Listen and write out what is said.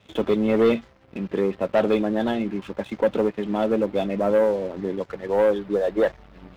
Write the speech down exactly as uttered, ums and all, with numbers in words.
eso que nieve entre esta tarde y mañana incluso casi cuatro veces más de lo que ha nevado, de lo que nevó el día de ayer